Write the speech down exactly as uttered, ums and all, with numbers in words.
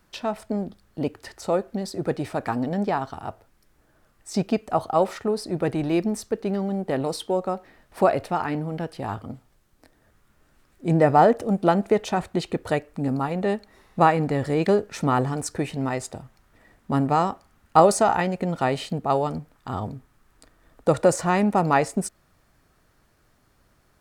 legt Zeugnis über die vergangenen Jahre ab. Sie gibt auch Aufschluss über die Lebensbedingungen der Loßburger vor etwa hundert Jahren. In der wald- und landwirtschaftlich geprägten Gemeinde war in der Regel Schmalhans Küchenmeister. Man war außer einigen reichen Bauern arm. Doch das Heim war meistens